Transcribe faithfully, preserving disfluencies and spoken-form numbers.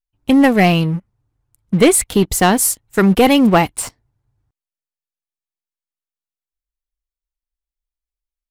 in the rain. This keeps us from getting wet.